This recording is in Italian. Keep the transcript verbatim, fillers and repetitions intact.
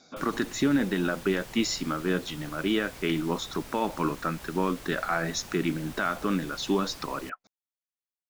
La protezione della Beatissima Vergine Maria che il vostro popolo tante volte ha sperimentato nella sua storia.